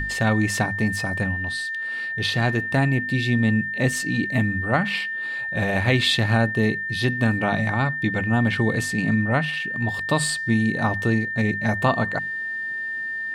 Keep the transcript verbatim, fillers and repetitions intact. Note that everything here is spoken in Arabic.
يساوي ساعتين ساعتين ونص. الشهادة الثانية بتيجي من إس إي إم Rush. آه هاي الشهادة جدا رائعة ببرنامج هو إس إي إم Rush، مختص بإعطائك